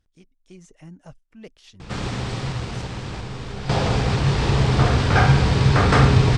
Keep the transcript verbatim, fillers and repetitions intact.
It is an affliction.